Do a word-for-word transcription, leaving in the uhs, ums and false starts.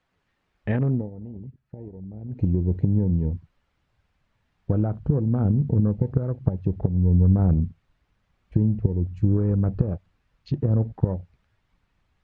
En ononi fairo man kiyubo ki nyonyo. Walak twol man onope twero paco kom nyonyo man. Chuny twol ochwe matek ci en okok.